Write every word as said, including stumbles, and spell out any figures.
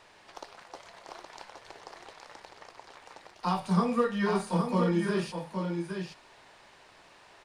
After one hundred years of colonization, of colonization